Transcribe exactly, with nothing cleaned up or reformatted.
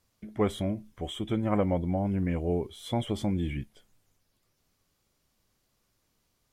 Poisson pour soutenir l'amendement numéro cent soixante-dix-huit.